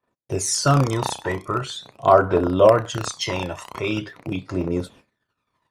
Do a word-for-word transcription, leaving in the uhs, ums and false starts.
The Sun newspapers are the largest chain of paid weekly newspapers.